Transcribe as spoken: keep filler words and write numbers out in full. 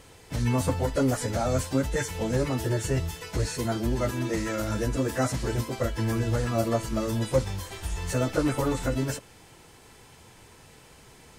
no soportan las heladas fuertes, o deben mantenerse pues en algún lugar donde dentro de casa, por ejemplo, para que no les vayan a dar las heladas muy fuertes. Se adaptan mejor a los jardines